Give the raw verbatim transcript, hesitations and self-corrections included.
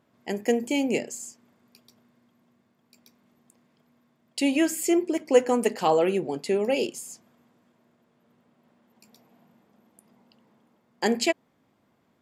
and continuous. To use, simply click on the color you want to erase. Uncheck